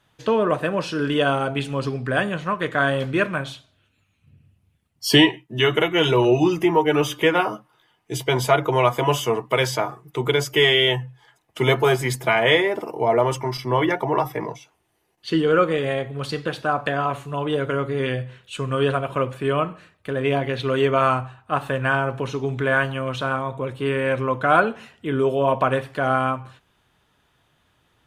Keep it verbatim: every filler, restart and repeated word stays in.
Esto lo hacemos el día mismo de su cumpleaños, ¿no? Que cae en viernes. Sí, yo creo que lo último que nos queda es pensar cómo lo hacemos sorpresa. ¿Tú crees que tú le puedes distraer o hablamos con su novia? ¿Cómo lo hacemos? Sí, yo creo que como siempre está pegada a su novia, yo creo que su novia es la mejor opción, que le diga que se lo lleva a cenar por su cumpleaños a cualquier local y luego aparezca